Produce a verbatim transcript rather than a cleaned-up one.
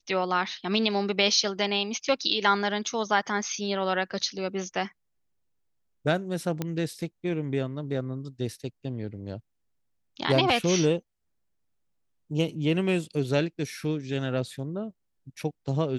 diyorlar. Ya minimum bir beş yıl deneyim istiyor ki ilanların çoğu zaten senior olarak açılıyor bizde. Ben mesela bunu destekliyorum bir yandan, bir yandan da desteklemiyorum ya. Yani Yani evet. şöyle, ye- yeni mez özellikle şu jenerasyonda çok daha